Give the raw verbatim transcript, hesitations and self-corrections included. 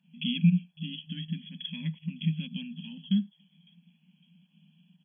geben, die ich durch den Vertrag von Lissabon brauche?